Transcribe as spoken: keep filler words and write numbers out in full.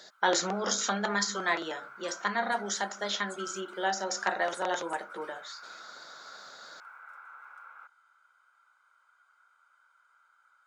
Els murs són de maçoneria i estan arrebossats deixant visibles els carreus de les obertures.